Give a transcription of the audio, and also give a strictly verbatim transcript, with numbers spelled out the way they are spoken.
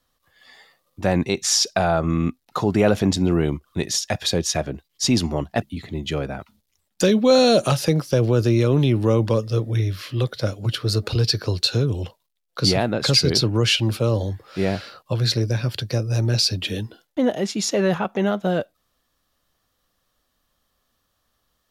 then it's um, called The Elephant in the Room, and it's episode seven, season one. You can enjoy that. They were, I think they were the only robot that we've looked at which was a political tool. Cause, yeah, that's true. Because it's a Russian film. Yeah. Obviously, they have to get their message in. I mean, as you say, there have been other